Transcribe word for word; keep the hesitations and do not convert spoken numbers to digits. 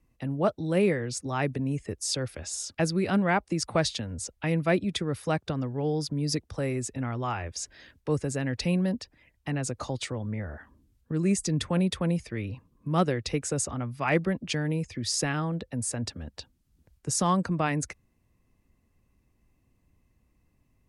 And what layers lie beneath its surface? As we unwrap these questions, I invite you to reflect on the roles music plays in our lives, both as entertainment and as a cultural mirror. Released in twenty twenty-three, Mother takes us on a vibrant journey through sound and sentiment. The song combines